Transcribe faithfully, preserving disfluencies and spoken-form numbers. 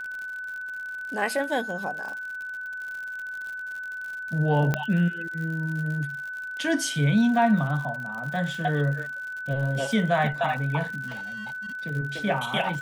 拿身份很好拿。我嗯，之前应该蛮好拿，但是呃，现在改的也很严，就是 P R